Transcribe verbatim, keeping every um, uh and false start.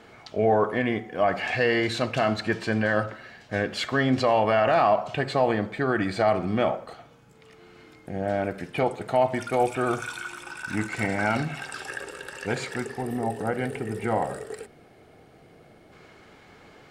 or any like hay sometimes gets in there, and it screens all that out, takes all the impurities out of the milk. And if you tilt the coffee filter, you can basically pour the milk right into the jar.